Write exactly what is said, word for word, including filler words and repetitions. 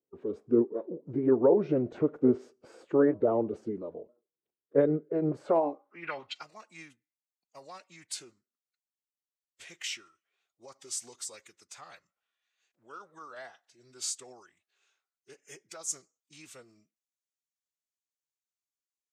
The, the erosion took this straight down to sea level. And and so, you know, I want you I want you to picture what this looks like at the time. Where we're at in this story, it, it doesn't even